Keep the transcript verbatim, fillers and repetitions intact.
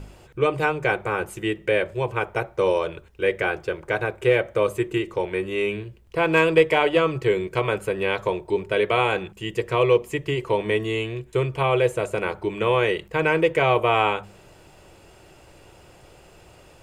รวมทั้งการประหารชีวิตแบบหัวพัดตัดตอนและการจำกัดหัดแคบต่อสิทธิของแม่หญิงท่านางได้กล่าวย้ำถึงคำมั่นสัญญาของกลุ่มตาลิบานที่จะเคารพสิทธิของแม่หญิงชนเผ่าและศาสนากลุ่มน้อยท่านางได้กล่าวว่า